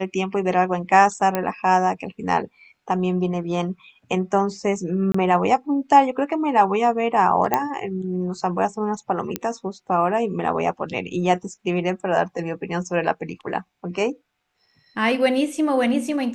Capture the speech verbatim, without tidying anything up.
el tiempo y ver algo en casa, relajada, que al final también viene bien. Entonces, me la voy a apuntar, yo creo que me la voy a ver ahora, em, o sea, voy a hacer unas palomitas justo ahora y me la voy a poner y ya te escribiré para darte mi opinión sobre la película, ¿ok? Ay, buenísimo, buenísimo.